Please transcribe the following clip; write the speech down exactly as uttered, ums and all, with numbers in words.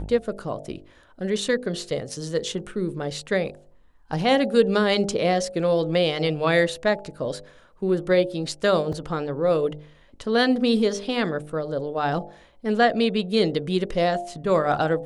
difficulty under circumstances that should prove my strength. I had a good mind to ask an old man in wire spectacles who was breaking stones upon the road to lend me his hammer for a little while and let me begin to beat a path to Dora out of